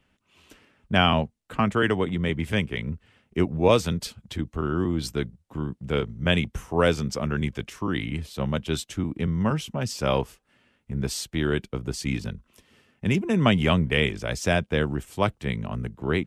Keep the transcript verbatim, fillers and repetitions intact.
Now, contrary to what you may be thinking, it wasn't to peruse the group, the many presents underneath the tree, so much as to immerse myself in the spirit of the season. And even in my young days, I sat there reflecting on the great